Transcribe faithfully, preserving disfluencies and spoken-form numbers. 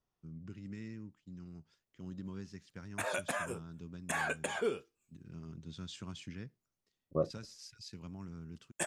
brimés ou qui, n'ont, qui ont eu des mauvaises expériences sur un domaine, de, de, de, de, sur un sujet. Ouais. Ça, ça, c'est vraiment le, le truc